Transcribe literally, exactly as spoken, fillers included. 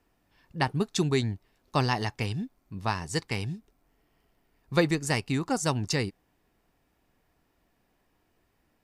đạt mức trung bình, còn lại là kém và rất kém. Vậy việc giải cứu các dòng chảy